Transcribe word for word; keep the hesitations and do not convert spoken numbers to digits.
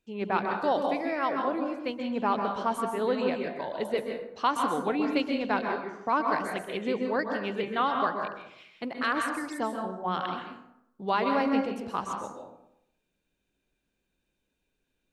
about your goal. Figuring out, what are you thinking about the possibility of your goal? Is it possible? What are you thinking about your progress? Like, is it working? Is it not working? And ask yourself why. Why do I think it's possible?